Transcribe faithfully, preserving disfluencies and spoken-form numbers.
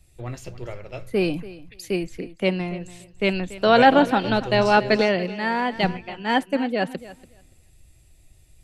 buena estatura, ¿verdad? Sí, sí, sí, tienes, tienes toda la Bueno, razón. No te voy a entonces, pelear en nada, ya me ganaste, me llevaste